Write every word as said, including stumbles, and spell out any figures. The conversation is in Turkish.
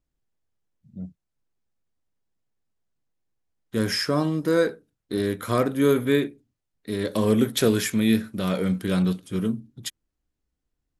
Ya şu anda e, kardiyo ve e, ağırlık çalışmayı daha ön planda tutuyorum.